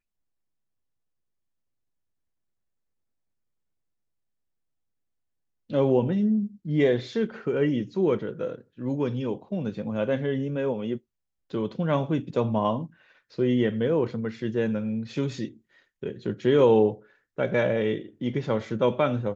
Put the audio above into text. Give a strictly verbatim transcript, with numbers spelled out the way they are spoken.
呃，我们也是可以坐着的，如果你有空的情况下，但是因为我们一就通常会比较忙，所以也没有什么时间能休息。对，就只有大概一个小时到半个小时。